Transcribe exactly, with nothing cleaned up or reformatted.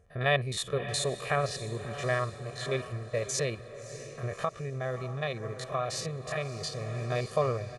A man who spilt the salt callously would be drowned next week in the Dead Sea, and the couple who married in May would expire simultaneously in the May following.